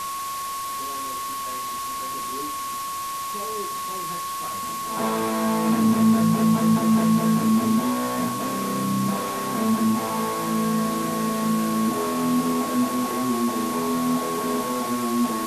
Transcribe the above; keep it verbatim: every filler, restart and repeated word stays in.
Sol, Sol rectified.